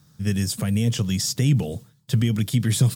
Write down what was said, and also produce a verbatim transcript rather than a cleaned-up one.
that is financially stable to be able to keep yourself